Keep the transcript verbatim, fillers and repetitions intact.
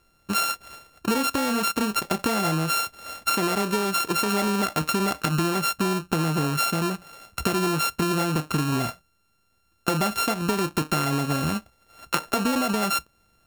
Bude spojeno vstříc okeánu, se narodil s usazenýma očima a bílostným plnovousem, který mu splýval do klína. Oba však byli titánové a oběma byla